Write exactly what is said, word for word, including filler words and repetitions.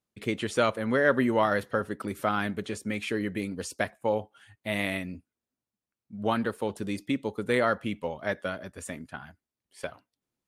educate yourself, and wherever you are is perfectly fine, but just make sure you're being respectful and wonderful to these people, because they are people at the at the same time. So